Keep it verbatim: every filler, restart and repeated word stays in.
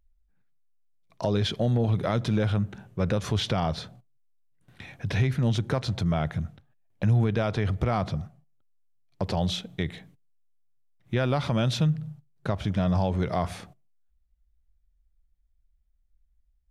Al is onmogelijk uit te leggen waar dat voor staat. Het heeft met onze katten te maken en hoe wij daartegen praten. Althans, ik. Ja, lachen mensen, kapte ik na een half uur af.